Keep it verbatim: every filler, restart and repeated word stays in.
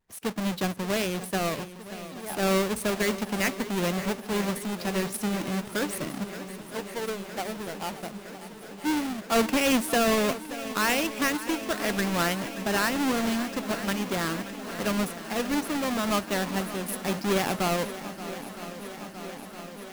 skip and a jump away. So, so it's so great to connect with you, and hopefully we'll see each other soon in person. Hopefully, that would be awesome. Okay, so I can't speak for everyone, but I'm willing to put money down that almost every single mom out there has this idea about